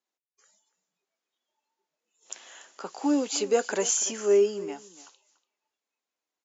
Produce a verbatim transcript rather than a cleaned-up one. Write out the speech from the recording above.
какое у тебя красивое имя